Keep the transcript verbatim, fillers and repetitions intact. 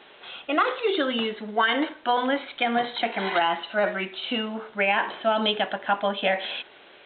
And I usually use one boneless, skinless chicken breast for every two wraps, so I'll make up a couple here.